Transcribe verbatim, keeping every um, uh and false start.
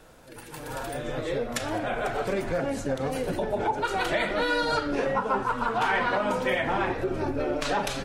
Tre cazzo. Eh? Vai, pronte, vai.